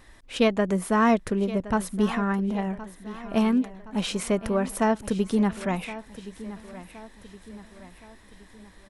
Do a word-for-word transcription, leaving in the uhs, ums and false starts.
She had a desire to leave the past behind her and, as she said to herself, to begin afresh.